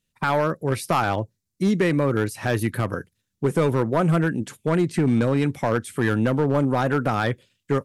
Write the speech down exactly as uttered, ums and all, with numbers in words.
power, or style, eBay Motors has you covered. With over one hundred twenty-two million parts for your number one ride or die, you're